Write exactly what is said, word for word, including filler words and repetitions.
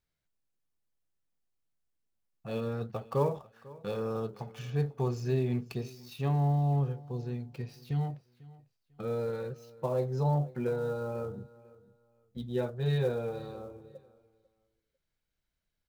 Euh, d'accord. Euh, donc, je vais poser une question. Je vais poser une question. Euh, si par exemple, euh, il y avait, euh,